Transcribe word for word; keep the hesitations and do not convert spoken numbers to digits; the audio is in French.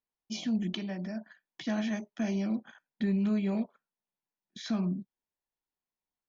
Mission du Canada, Pierre-Jacques Payen de Noyan, Somme.